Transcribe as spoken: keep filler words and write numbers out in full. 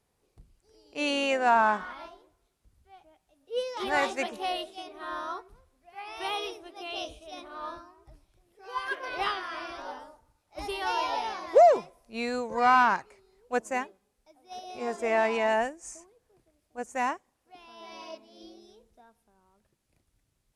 Either. Verification home. Verification home. Woo! You rock. What's that? Azaleas. What's that?